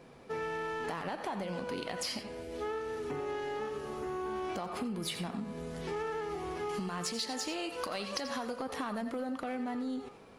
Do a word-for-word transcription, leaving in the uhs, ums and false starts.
তারা তাদের মতোই আছে। তখন বুঝলাম মাঝে সাঝে কয়েকটা ভালো কথা আদান প্রদান করার মানে